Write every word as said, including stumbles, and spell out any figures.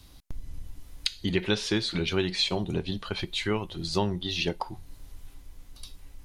Il est placé sous la juridiction de la ville-préfecture de Zhangjiakou.